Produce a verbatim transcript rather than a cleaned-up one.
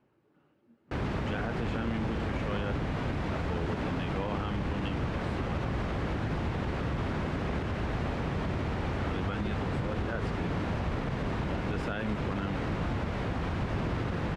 جهتش هم این بود که شاید تفاوت نگاه هم رو نمی‌خواست. تقریبا یه دو ساعتی هست که سعی میکنم